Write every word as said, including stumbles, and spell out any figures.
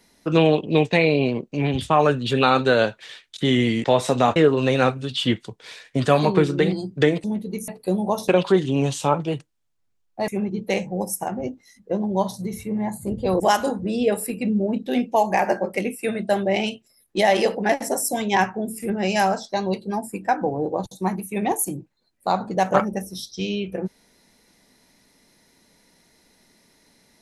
Não, não tem, não fala de nada que possa dar pelo, nem nada do tipo. Então é uma coisa bem, Hum, bem muito diferente, porque eu não gosto tranquilinha, sabe? de filme de terror, sabe? Eu não gosto de filme assim que eu vá dormir, eu fico muito empolgada com aquele filme também. E aí eu começo a sonhar com o filme aí, eu acho que a noite não fica boa. Eu gosto mais de filme assim, sabe? Que dá pra gente assistir,